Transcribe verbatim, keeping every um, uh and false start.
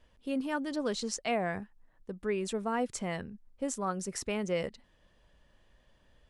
He inhaled the delicious air. The breeze revived him. His lungs expanded.